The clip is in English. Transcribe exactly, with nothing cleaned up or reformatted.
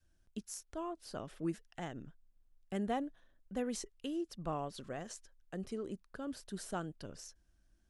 It starts off with M, and then there is eight bars rest until it comes to Santos.